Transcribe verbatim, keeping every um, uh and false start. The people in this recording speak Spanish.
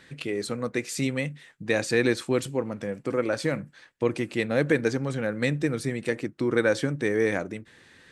que eso no te exime de hacer el esfuerzo por mantener tu relación, porque que no dependas emocionalmente no significa que tu relación te debe dejar de importar.